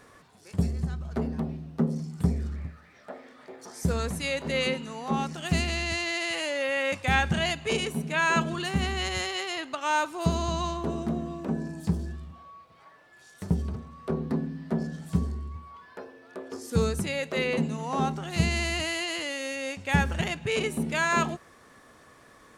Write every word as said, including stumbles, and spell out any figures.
Société nous entrée, quatre épices qu'a roulé, bravo. Société nous entrée, quatre épices qu'a roulé.